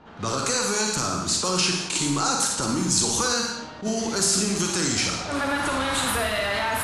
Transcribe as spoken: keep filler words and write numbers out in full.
ברכבת המספר שכמעט תמיד זוכה הוא עשרים ותשע. הם באמת אומרים שזה היה